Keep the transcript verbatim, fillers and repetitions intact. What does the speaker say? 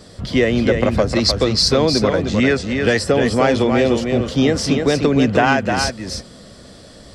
que ainda para fazer expansão de moradias, já estamos mais ou menos com quinhentas e cinquenta unidades